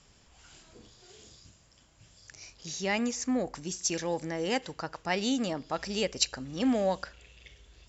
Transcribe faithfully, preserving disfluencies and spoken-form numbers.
я не смог ввести ровно эту как по линиям по клеточкам не мог